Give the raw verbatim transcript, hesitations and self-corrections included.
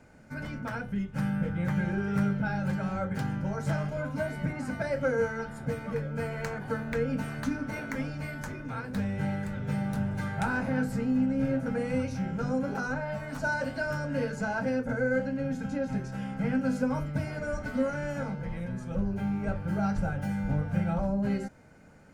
Beneath my feet, picking through a pile of garbage for some worthless piece of paper that's been getting there for me to give meaning to my name. I have seen the information on the lighter side of dumbness. I have heard the new statistics and the stomping on the ground, picking slowly up the rock slide. One thing always